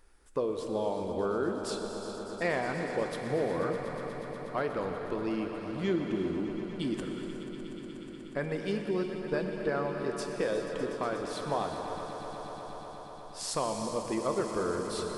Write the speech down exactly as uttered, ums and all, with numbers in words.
those long words, and what's more, I don't believe you do either. And the eaglet bent down its head to hide a smile. Some of the other birds